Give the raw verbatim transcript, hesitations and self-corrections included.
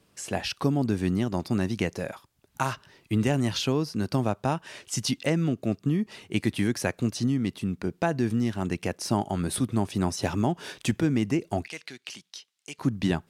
slash comment devenir dans ton navigateur. Ah, une dernière chose, ne t'en va pas, si tu aimes mon contenu et que tu veux que ça continue mais tu ne peux pas devenir un des quatre cents en me soutenant financièrement, tu peux m'aider en quelques clics. Écoute bien,